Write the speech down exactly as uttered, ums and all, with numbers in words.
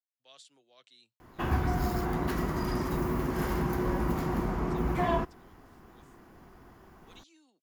Boston, Milwaukee. What do you